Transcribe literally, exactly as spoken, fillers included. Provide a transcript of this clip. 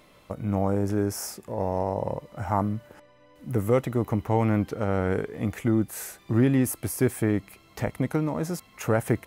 noises or hum. The vertical component uh, includes really specific technical noises, traffic